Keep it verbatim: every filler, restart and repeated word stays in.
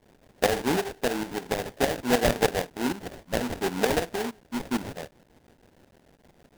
Alguns països dels quals no va rebre punts van ser Mònaco i Suïssa.